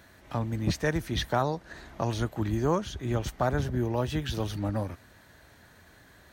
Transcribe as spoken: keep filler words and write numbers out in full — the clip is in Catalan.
el Ministeri Fiscal, els acollidors i els pares biològics dels menors.